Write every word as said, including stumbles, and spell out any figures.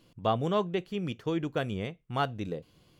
বামুণক দেখি মিঠৈ দোকানীয়ে মাত দিলে